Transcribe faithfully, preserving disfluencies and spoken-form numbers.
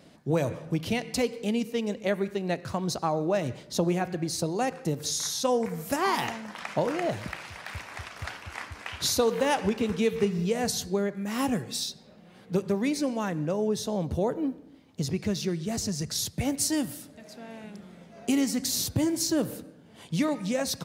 Well, we can't take anything and everything that comes our way, so we have to be selective so that, oh yeah, so that we can give the yes where it matters. The, the reason why no is so important is because your yes is expensive. That's right. It is expensive. Your yes